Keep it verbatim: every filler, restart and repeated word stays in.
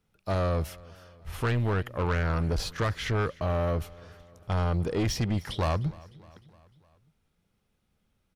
of framework around the structure of um, the A C B club